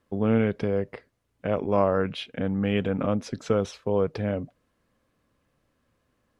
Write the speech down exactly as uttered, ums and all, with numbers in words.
a lunatic at large and made an unsuccessful attempt